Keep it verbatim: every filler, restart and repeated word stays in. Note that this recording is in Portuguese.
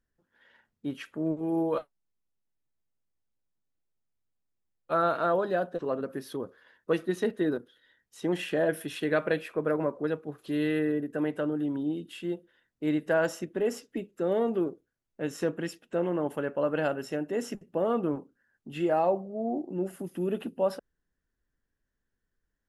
E, tipo, a, a olhar até o lado da pessoa. Pode ter certeza. Se um chefe chegar para te cobrar alguma coisa porque ele também está no limite, ele está se precipitando, eh, se precipitando não, falei a palavra errada, se antecipando de algo no futuro que possa